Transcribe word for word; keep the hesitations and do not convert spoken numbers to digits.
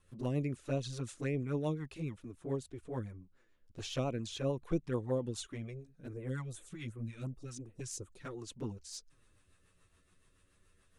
The blinding flashes of flame no longer came from the forest before him. The shot and shell quit their horrible screaming, and the air was free from the unpleasant hiss of countless bullets.